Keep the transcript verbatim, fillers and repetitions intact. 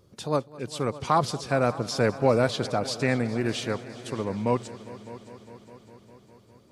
until it, it sort of pops its head up and say, boy, that's just outstanding leadership, sort of emotes.